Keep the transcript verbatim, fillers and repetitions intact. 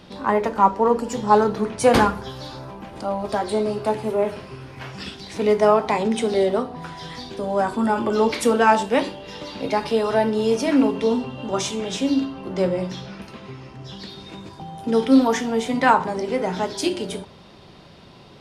আর এটা কাপড়ও কিছু ভালো ধুচ্ছে না, তো তার জন্য এইটাকে এবার ফেলে দেওয়ার টাইম চলে এলো। তো এখন লোক চলে আসবে, এটাকে ওরা নিয়ে যে নতুন ওয়াশিং মেশিন দেবে। নতুন ওয়াশিং মেশিনটা আপনাদেরকে দেখাচ্ছি কিছু।